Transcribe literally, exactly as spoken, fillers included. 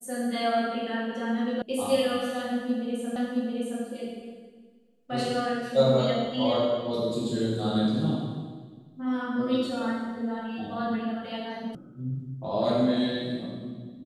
पसंद है और केदार बजाना भी, इसलिए हाँ रॉक स्टार मूवी मेरी सब ही मेरी सबसे बड़ी और अच्छी उसका मूवी लगती है। और बहुत अच्छे अच्छे गाने थे ना। हाँ, पुनीत चौहान के गाने बहुत बढ़िया बढ़िया गाने। और मैं